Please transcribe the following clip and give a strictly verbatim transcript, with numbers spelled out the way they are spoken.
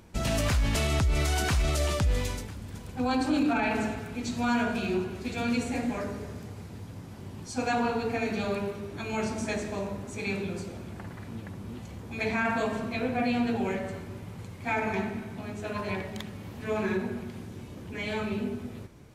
I want to invite each one of you to join this effort so that way we can enjoy a more successful City of Louisville. On behalf of everybody on the board, Carmen, who is over there, Ronan, Naomi,